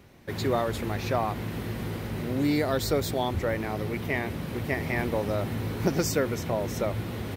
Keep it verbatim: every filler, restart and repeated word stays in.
like two hours from my shop. We are so swamped right now that we can't we can't handle the the service calls. So